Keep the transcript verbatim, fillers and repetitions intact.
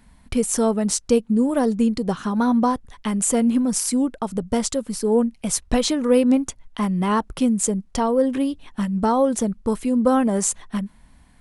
His servants take Nur al-Din to the hammam bath and send him a suit of the best of his own, a special raiment, and napkins and towelry and bowls and perfume burners and